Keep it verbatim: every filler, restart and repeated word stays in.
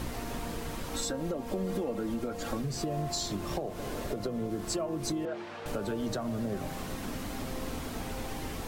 神的工作的一个承先启后的这么一个交接的这一章的内容。